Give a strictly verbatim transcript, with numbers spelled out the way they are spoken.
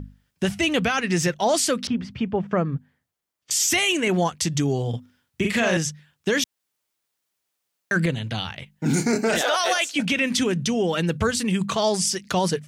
The thing about it is it also keeps people from saying they want to duel because there's they're gonna die. It's not like you get into a duel and the person who calls it calls it